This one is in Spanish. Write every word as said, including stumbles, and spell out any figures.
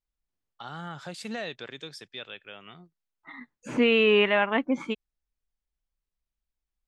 Ah, Hashi es la del perrito que se pierde, creo, ¿no? Sí, la verdad es que sí.